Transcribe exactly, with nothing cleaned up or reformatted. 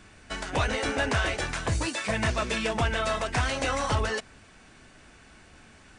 One in the night, we can never be a one of a kind, yo. I will